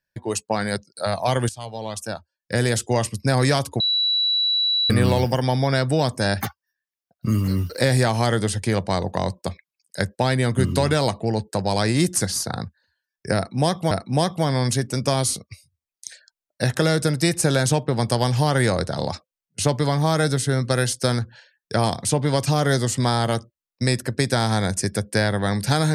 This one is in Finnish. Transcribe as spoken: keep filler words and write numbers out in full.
aikuispainijat, Arvi Savolaista ja Elias Kuosmasta, ne on jatkuvasti. Mm. Niillä on ollut varmaan moneen vuoteen mm. ehjää harjoitus- ja kilpailukautta. Että paini on kyllä mm. todella kuluttava laji itsessään. Ja Makman, Makman on sitten taas ehkä löytänyt itselleen sopivan tavan harjoitella. Sopivan harjoitusympäristön ja sopivat harjoitusmäärät, mitkä pitää hänet sitten terveen. Mutta hän